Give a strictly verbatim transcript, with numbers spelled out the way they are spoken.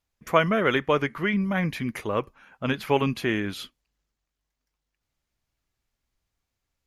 Primarily by the Green Mountain Club and its volunteers.